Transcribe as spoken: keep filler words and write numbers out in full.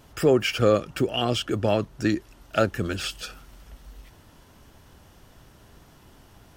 approached her to ask about the alchemist.